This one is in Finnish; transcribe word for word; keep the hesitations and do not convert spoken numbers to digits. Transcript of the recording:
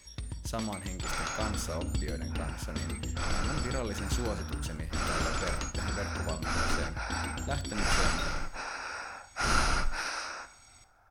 samanhenkisten kanssaoppijoiden kanssa, niin annan virallisen suositukseni tähän verkkovalmennukseen lähtemiseen.